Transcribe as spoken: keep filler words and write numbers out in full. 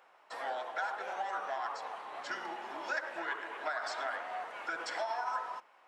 Back in the water box to liquid last night. The Tar